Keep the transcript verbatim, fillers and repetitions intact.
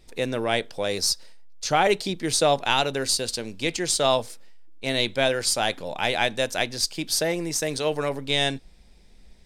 in the right place. Try to keep yourself out of their system. Get yourself in a better cycle. I, I that's I just keep saying these things over and over again.